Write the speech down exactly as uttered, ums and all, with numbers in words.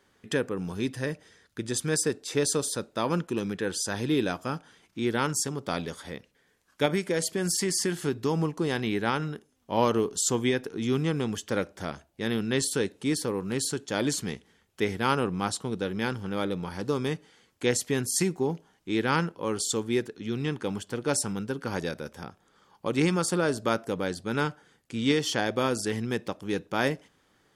Metre پر محیط ہے کہ جس میں سے چھ سو ستاون کلومیٹر ساحلی علاقہ ایران سے متعلق ہے۔ کبھی کیسپین سی صرف دو ملکوں یعنی ایران اور سوویت یونین میں مشترک تھا، یعنی انیس سو اکیس اور انیس سو چالیس میں تہران اور ماسکو کے درمیان ہونے والے معاہدوں میں کیسپین سی کو ایران اور سوویت یونین کا مشترکہ سمندر کہا جاتا تھا، اور یہی مسئلہ اس بات کا باعث بنا کہ یہ شائبہ ذہن میں تقویت پائے